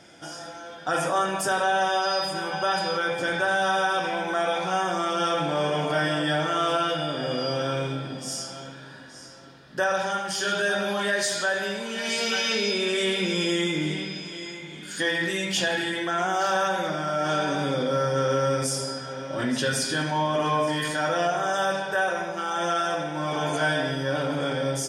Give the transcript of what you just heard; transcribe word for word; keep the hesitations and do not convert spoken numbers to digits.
از آن طرف بهر پدر مرهم رقیه است، در هم شده رویش ولی خیلی کریم است. آن کس که ما را میخرد در هم رقیه است.